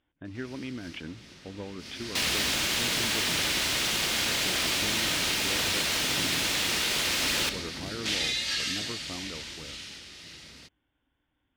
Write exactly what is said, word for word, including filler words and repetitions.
And here let me mention, although the two are still whether high or low, but never found elsewhere.